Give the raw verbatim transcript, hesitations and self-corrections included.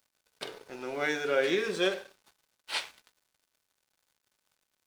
And the way that I use it